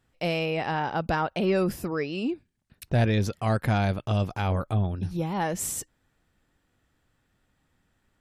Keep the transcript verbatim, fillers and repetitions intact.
a uh, about A O three. That is Archive of Our Own. Yes.